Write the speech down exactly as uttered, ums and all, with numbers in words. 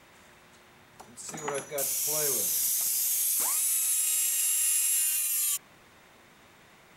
Let's see what I've got to play with.